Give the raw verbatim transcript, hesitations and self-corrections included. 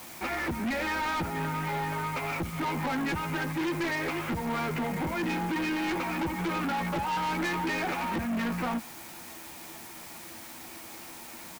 Yeah, все понятно тебе, но эту боль не ты, будто на памяти, я не сам.